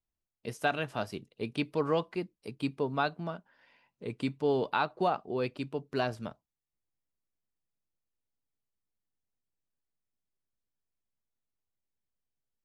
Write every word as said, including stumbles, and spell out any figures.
Está re fácil. Equipo Rocket, equipo Magma, equipo Aqua o equipo Plasma.